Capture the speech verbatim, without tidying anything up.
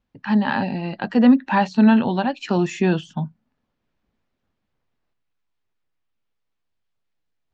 Hani e, akademik personel olarak çalışıyorsun.